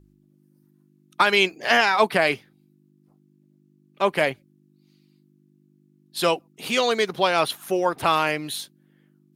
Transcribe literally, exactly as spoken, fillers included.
I mean, eh, okay. Okay. So he only made the playoffs four times.